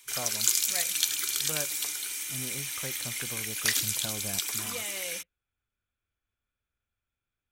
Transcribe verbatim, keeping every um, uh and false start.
problem. Right. But and it is quite comfortable that they can tell that now. Yay.